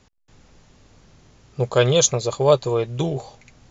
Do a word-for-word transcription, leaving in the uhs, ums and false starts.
ну конечно захватывает дух